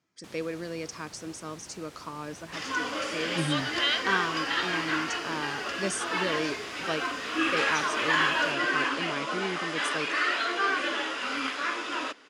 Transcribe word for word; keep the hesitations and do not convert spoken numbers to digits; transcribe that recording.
that they would really attach themselves to a cause that had to do with kids. Mm-hmm. Um, and uh, this really, like, they absolutely have to, like, in my opinion, I think it's like